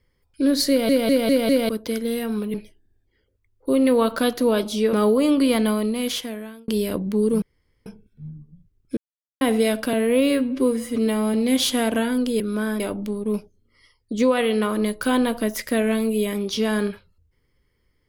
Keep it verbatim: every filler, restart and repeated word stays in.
Nusu ya kupotelea mlingoti. Huu ni wakati wa jioni. Mawingu yanaonyesha rangi ya buluu. Vilima vya karibu vinaonyesha rangi ya buluu. Jua linaonekana katika rangi ya njano.